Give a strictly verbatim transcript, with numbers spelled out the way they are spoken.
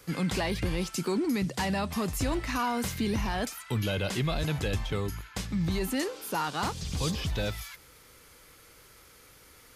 und Gleichberechtigung mit einer Portion Chaos, viel Herz und leider immer einem Dad-Joke. Wir sind Sarah und Steff.